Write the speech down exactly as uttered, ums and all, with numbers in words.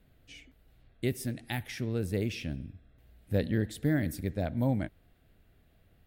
It's an actualization that you're experiencing at that moment.